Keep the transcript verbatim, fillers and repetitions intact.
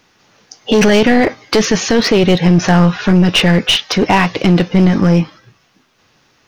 He later disassociated himself from the church to act independently.